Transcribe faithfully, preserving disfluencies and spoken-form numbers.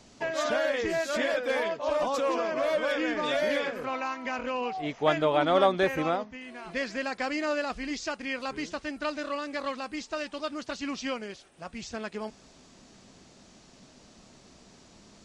seis, siete, ocho, nueve, diez. Roland Garros. Y cuando ganó la undécima, desde la cabina de la Philippe Chatrier, la pista central de Roland Garros, la pista de todas nuestras ilusiones, la pista en la que vamos